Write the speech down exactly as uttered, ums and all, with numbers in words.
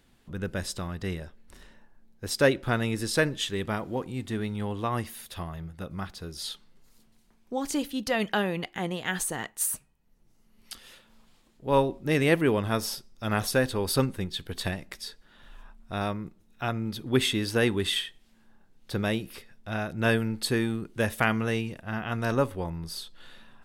with the best idea. Estate planning is essentially about what you do in your lifetime that matters. What if you don't own any assets? Well, nearly everyone has an asset or something to protect, um, and wishes they wish to make uh, known to their family uh, and their loved ones.